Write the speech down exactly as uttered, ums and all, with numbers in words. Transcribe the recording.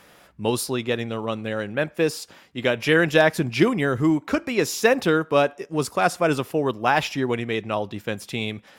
mostly getting the run there in Memphis. You got Jaren Jackson Junior, who could be a center, but was classified as a forward last year when he made an all-defense team.